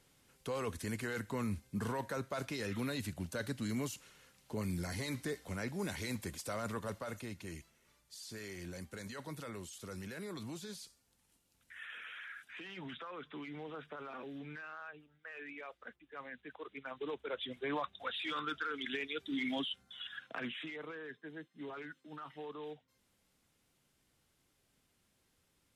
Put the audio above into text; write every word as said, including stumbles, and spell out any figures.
todo lo que tiene que ver con Rock al Parque y alguna dificultad que tuvimos con la gente, con alguna gente que estaba en Rock al Parque y que se la emprendió contra los Transmilenio, los buses. Sí, Gustavo, estuvimos hasta la una y media prácticamente coordinando la operación de evacuación de Transmilenio. Tuvimos al cierre de este festival un aforo